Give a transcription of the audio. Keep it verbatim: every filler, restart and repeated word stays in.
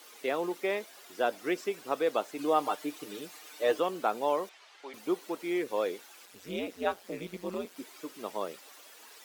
তেওঁলোকে যাদৃচ্ছিকভাৱে বাছি লোৱা মাটিখিনি এজন ডাঙৰ উদ্যোগপতিৰ হয়, যিয়ে ইয়াক এৰি দিবলৈ ইচ্ছুক নহয়।